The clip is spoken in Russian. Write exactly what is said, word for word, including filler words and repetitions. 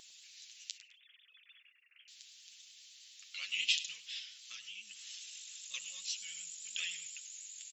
Конечно, они информацию выдают.